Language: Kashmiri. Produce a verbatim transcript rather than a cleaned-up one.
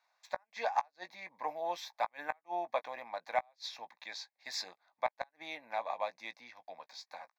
ستانچہِ آزٲدی برونٛہہ اوس تامل ناڈو بطور مدراس صوبہٕ کِس حصہٕ برطانوی نو آبادیٲتی حکوٗمتس تحت